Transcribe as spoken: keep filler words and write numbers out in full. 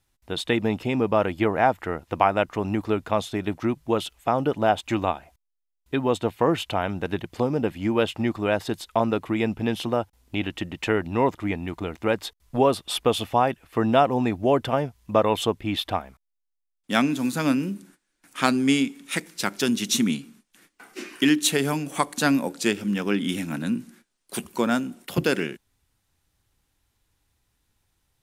The statement came about a year after the Bilateral Nuclear Consultative Group was founded last July. It was the first time that the deployment of U S nuclear assets on the Korean peninsula needed to deter North Korean nuclear threats was specified for not only wartime but also peacetime. 양 정상은 한미 핵 작전 지침이 일체형 확장 억제 협력을 이행하는 굳건한 토대를